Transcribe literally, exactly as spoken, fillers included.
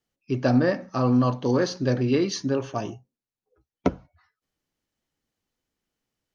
i també al nord-oest de Riells del Fai.